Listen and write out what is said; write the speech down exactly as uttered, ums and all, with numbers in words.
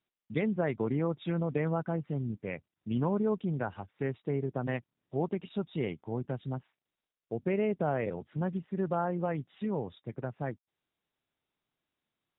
現在ご利用中の電話回線にて未納料金が発生しているため、法的処置へ移行いたします。オペレーターへおつなぎする場合はいちを押してください。